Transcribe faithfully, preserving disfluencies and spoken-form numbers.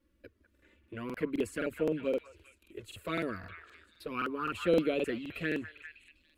You know, it could be a cell phone, but it's a firearm. So I want to show you guys that you can